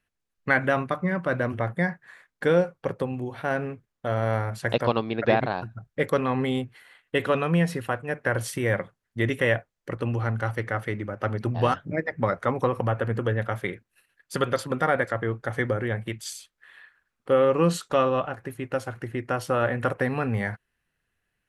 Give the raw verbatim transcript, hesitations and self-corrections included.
Nah, dampaknya apa? Dampaknya ke pertumbuhan eh, sektor Ekonomi negara. pariwisata, ekonomi ekonomi yang sifatnya tersier. Jadi kayak pertumbuhan kafe-kafe di Batam itu Ya. banyak banget. Kamu kalau ke Batam itu banyak kafe. Sebentar-sebentar ada kafe kafe baru yang hits. Terus kalau aktivitas-aktivitas eh, entertainment ya,